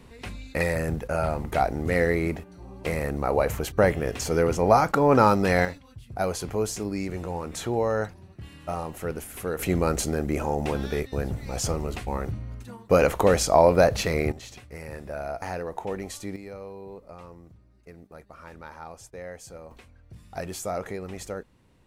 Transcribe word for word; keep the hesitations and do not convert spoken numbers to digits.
and um, gotten married, and my wife was pregnant. So there was a lot going on there. I was supposed to leave and go on tour um, for the for a few months and then be home when the ba- when my son was born. But of course, all of that changed, and uh, I had a recording studio um, in like behind my house there. So I just thought, okay, let me start